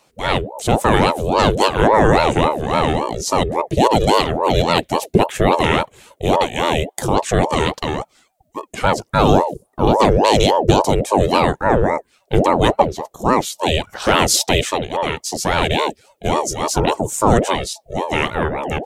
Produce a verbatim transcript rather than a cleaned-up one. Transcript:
Wow, so far I've loved it. So repeatedly, I really like this picture that, and a culture that uh, has all, all the media built into their, uh, their weapons. Of course, the highest station in that society is somebody who forges that, uh, that